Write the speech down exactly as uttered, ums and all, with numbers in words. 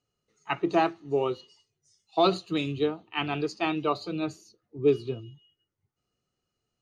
epitaph was "Halt, stranger, and understand Dawson's wisdom".